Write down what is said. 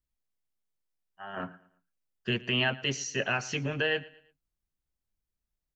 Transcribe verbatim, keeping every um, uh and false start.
Ah, porque tem a terceira, a segunda é